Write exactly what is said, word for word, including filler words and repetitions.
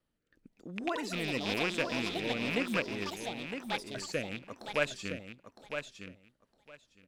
What is an enigma? What does that mean? Well, an enigma is, an enigma is a saying, a question, a question, a question.